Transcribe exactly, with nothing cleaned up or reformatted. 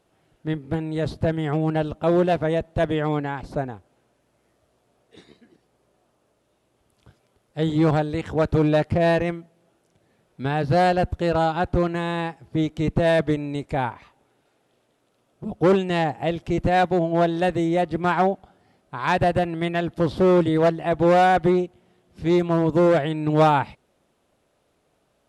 ممن يستمعون القول فيتبعون أحسنه. أيها الإخوة الأكارم، ما زالت قراءتنا في كتاب النكاح، وقلنا الكتاب هو الذي يجمع عددا من الفصول والأبواب في موضوع واحد.